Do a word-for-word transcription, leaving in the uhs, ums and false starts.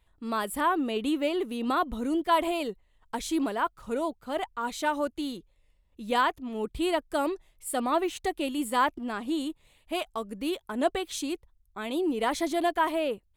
माझा मेडीवेल विमा भरून काढेल अशी मला खरोखर आशा होती. यात मोठी रक्कम समाविष्ट केली जात नाही हे अगदी अनपेक्षित आणि निराशाजनक आहे.